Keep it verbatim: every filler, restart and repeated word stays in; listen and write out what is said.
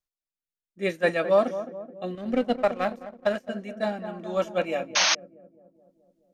Des de llavors, el nombre de parlants ha descendit en ambdues variants.